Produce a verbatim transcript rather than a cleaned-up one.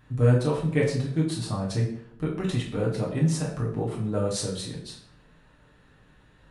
Birds often get into good society, but British birds are inseparable from low associates.